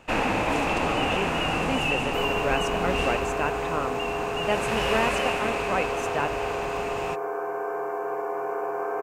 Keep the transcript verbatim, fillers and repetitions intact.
please visit Nebraska Arthritis dot com. That's Nebraska Arthritis dot com.